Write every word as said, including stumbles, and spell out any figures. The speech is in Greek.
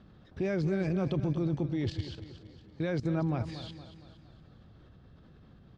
Χρειάζεται να το αποκωδικοποιήσεις. Χρειάζεται να μάθεις.